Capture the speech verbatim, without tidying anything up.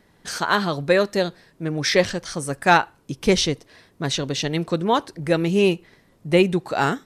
מחאה הרבה יותר ממושכת, חזקה, עיקשת, מאשר בשנים קודמות, גם היא די דוקאה.